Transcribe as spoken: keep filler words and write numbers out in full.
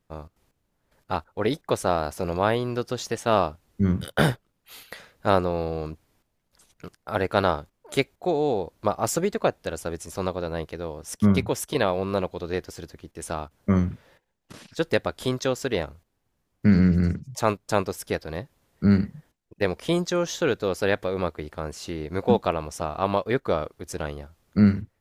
あ、あ、俺一個さ、そのマインドとしてさ、うん。あのーあれかな、結構、まあ遊びとかやったらさ、別にそんなことはないけど、好き、結うん。構好きな女の子とデートするときってさ、うん。ちょっとやっぱ緊張するやん。うん。ちゃん、ちゃんと好きやとね。うん。でも緊張しとると、それやっぱうまくいかんし、向こうからもさ、あんまよくは映らんやん。うん。